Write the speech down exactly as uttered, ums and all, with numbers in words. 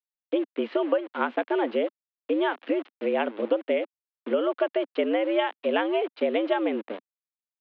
ᱤᱧ ᱛᱤᱥᱦᱚᱸ ᱵᱟᱹᱧ ᱟᱸᱥ ᱟᱠᱟᱱᱟ ᱡᱮ ᱤᱧᱟᱹᱜ ᱯᱷᱨᱤᱡᱽ ᱨᱮᱭᱟᱲ ᱵᱚᱫᱚᱞ ᱛᱮ ᱞᱚᱞᱚ ᱠᱟᱛᱮ ᱪᱮᱱᱱᱟᱭ ᱨᱮᱭᱟᱜ ᱮᱞᱟᱝ ᱮ ᱪᱮᱞᱮᱧᱡᱟ ᱢᱮᱱᱛᱮ ᱾